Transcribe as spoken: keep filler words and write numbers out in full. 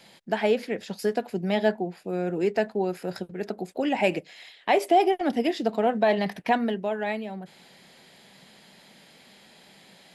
ده هيفرق في شخصيتك وفي دماغك وفي رؤيتك وفي خبرتك وفي كل حاجة. عايز تهاجر ما تهاجرش، ده قرار بقى انك تكمل بره يعني او ما